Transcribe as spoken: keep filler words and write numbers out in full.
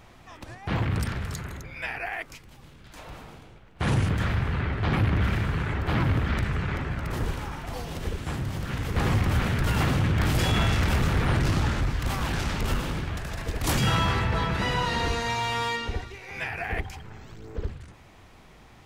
Medic!